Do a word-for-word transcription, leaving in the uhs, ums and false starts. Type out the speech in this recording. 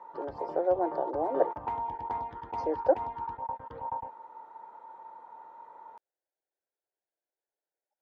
Tú no estás aguantando hambre, ¿cierto?